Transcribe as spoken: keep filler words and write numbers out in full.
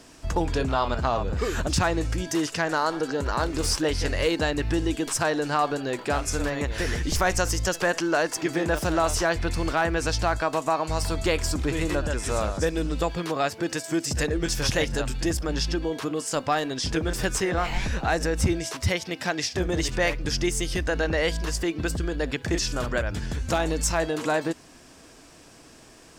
Punkte im Namen habe. Anscheinend biete ich keine anderen Angriffsflächen. Ey, deine billigen Zeilen haben eine ganze Menge. Ich weiß, dass ich das Battle als Gewinner verlasse. Ja, ich betone Reime sehr stark, aber warum hast du Gags so behindert gesagt? Wenn du eine Doppelmoral bittest, wird sich dein Image verschlechtern. Du disst meine Stimme und benutzt dabei einen Stimmenverzehrer. Also erzähl nicht die Technik, kann die Stimme nicht backen. Du stehst nicht hinter deiner echten, deswegen bist du mit einer gepitchten am Rappen. Deine Zeilen bleiben